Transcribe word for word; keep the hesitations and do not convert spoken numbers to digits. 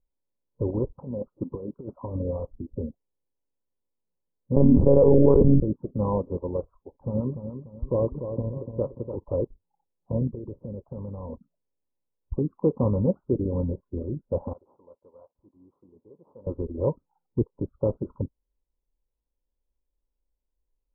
The whip connects to breakers on the R C pin. And uh, word basic knowledge of electrical terms, plugs, and receptacle types, and data center terminology. Please click on the next video in this series, the How to Select a Rack P D U for Your Data Center video, which discusses